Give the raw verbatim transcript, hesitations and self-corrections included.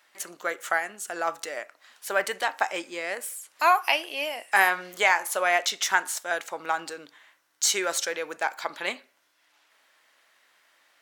Some great friends. I loved it. So I did that for eight years. Oh, eight years. Um, yeah, so I actually transferred from London to Australia with that company.